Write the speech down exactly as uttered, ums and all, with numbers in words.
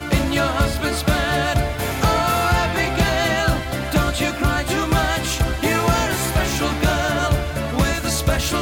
In your husband's bed. Oh, Abigail, don't you cry too much. You are a special girl with a special